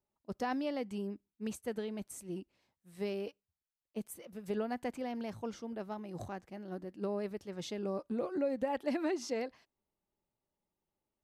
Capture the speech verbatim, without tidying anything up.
אותם ילדים מסתדרים אצלי, ו... ולא נתתי להם לאכול שום דבר מיוחד, כן? לא, לא אוהבת לבשל, לא, לא, לא יודעת לבשל.